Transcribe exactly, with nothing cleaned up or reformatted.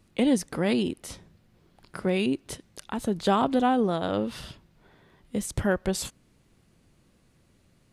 It is great. Great. That's a job that I love. It's purposeful.